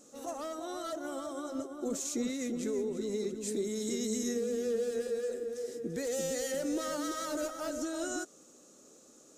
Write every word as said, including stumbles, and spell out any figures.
Haran uşijoyi çiye bemar az